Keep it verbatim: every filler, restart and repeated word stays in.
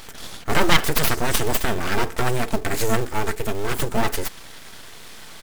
Robert síce sa konečne dostal na rad, ale nie ako prezident, ale takýto nafúkovací